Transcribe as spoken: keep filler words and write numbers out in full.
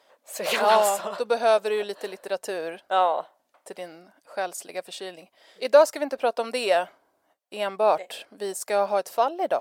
Så ja, alltså. Då behöver du ju lite litteratur ja. till din själsliga förkylning. Idag ska vi inte prata om det enbart. Vi ska ha ett fall idag.